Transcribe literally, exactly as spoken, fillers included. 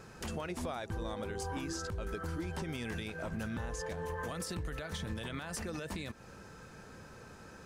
twenty-five kilometers east of the Cree community of Nemaska. Once in production, the Nemaska Lithium